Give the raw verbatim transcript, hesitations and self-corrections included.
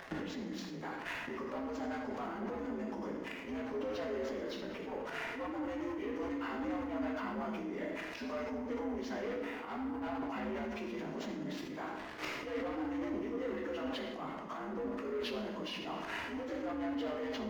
무슨 있습니다. 그 법무사나 국가안보는 맹국은 이날 보도자료에서 여지 밝히고 법무부는 일본 안보역량을 강화하기 위해 주발 공대공 의사의 안보나 관련 기기라고 설명했습니다. 이번 안에는 미국의 외교 정책과 안보 목표를 지원할 것이며 미국 대통령 지역의